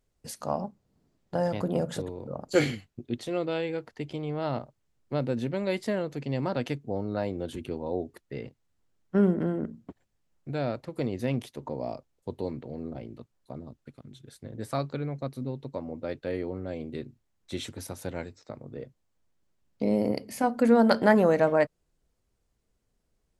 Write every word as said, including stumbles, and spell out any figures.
ですか？大えっ学入学した時と、は。うちの大学的には、まだ自分がいちねんの時にはまだ結構オンラインの授業が多くて、うんうん。だから特に前期とかはほとんどオンラインだったかなって感じですね。で、サークルの活動とかも大体オンラインで自粛させられてたので、えーサークルはな何を選ばれ